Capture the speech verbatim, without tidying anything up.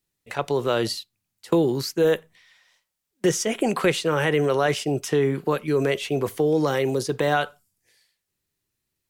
a couple of those tools. The the second question I had in relation to what you were mentioning before, Lane, was about